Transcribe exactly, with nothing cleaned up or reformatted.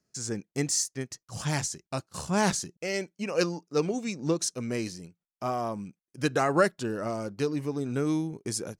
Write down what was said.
is an instant classic, a classic. And, you know, it, the movie looks amazing. Um, the director, uh, Denis Villeneuve, is, I